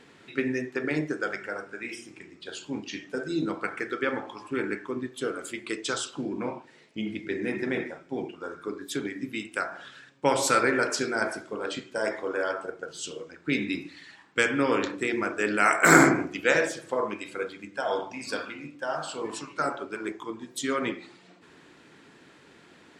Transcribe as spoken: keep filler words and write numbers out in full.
indipendentemente dalle caratteristiche di ciascun cittadino, perché dobbiamo costruire le condizioni affinché ciascuno, indipendentemente appunto dalle condizioni di vita, possa relazionarsi con la città e con le altre persone. Quindi per noi il tema della diverse forme di fragilità o disabilità sono soltanto delle condizioni